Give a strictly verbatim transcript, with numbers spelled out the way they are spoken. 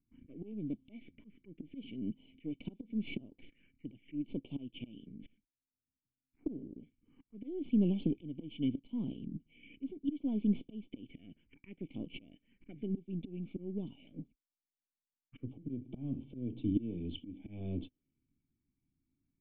that we're in the best possible position to recover from shocks to the food supply chains. Four, although we've seen a lot of innovation over time, isn't utilising space data for agriculture something we've been doing for a while? For probably about thirty years, we've had